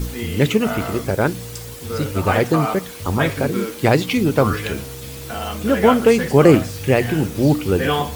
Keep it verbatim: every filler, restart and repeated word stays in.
مےٚ چھُنہٕ فِکرِ تران زِ ہدایتن پٮ۪ٹھ عمل کرٕنۍ کیازِ چھُ یوٗتاہ مُشکِل مےٚ ووٚن تۄہہِ گۄڈے ٹریکنگ بوٗٹ لٲگِو